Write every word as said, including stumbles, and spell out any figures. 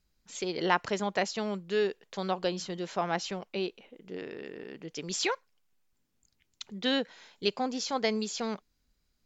c'est la présentation de ton organisme de formation et de, de tes missions. Deux, les conditions d'admission